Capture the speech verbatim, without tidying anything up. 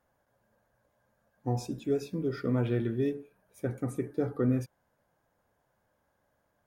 En situation de chômage élevé, certains secteurs connaissent